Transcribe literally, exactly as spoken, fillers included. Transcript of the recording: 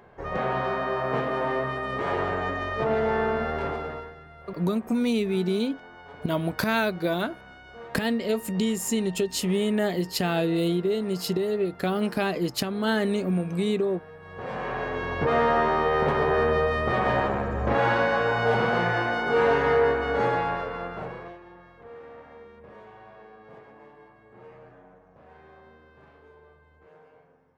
gw'enkumi ibiri na mukaaga kandi F D C nico kibiina ekyabeire nikireebeka nka ekyamaani omu bwire obu.